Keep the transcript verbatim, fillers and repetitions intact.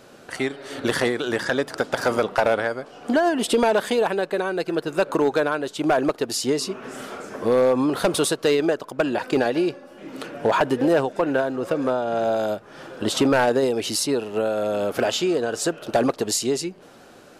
الأخير اللي خلتك تتخذ القرار هذا؟ لا، الاجتماع الأخير احنا كان عندنا كما تتذكروا كان عندنا اجتماع المكتب السياسي من خمسة وستة أيامات قبل اللي حكينا عليه وحددناه وقلنا انه ثم الاجتماع هذا مش يصير في العشيه نهار السبت نتاع المكتب السياسي